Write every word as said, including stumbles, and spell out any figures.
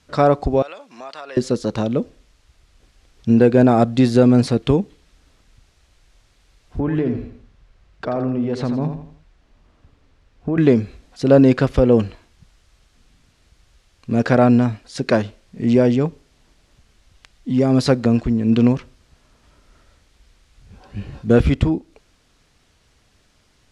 ካረኩ በኋላ ማታ ላይ እጸጸታለሁ እንደገና አዲስ ዘመን ሰጥቶ ሁሌም ቃሉን እየሰማሁ ሁሌም ስለኔ የከፈለውን መከራና ስቃይ እያየው ያመሰገንኩኝ እንድኖር በፊቱ